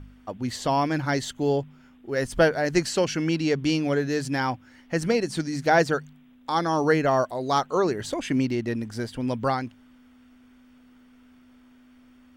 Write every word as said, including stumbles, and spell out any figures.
Uh, we saw him in high school. I think social media being what it is now has made it so these guys are on our radar a lot earlier. Social media didn't exist when LeBron